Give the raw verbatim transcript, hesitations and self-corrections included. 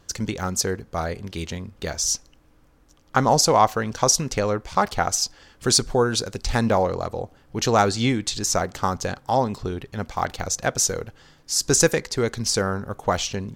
can be answered by engaging guests. I'm also offering custom-tailored podcasts for supporters at the ten dollars level, which allows you to decide content I'll include in a podcast episode, specific to a concern or question